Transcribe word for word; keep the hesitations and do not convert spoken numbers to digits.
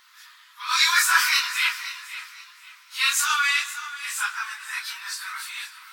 Como digo esa gente, ¿quién sabe exactamente de quién me estoy refiriendo?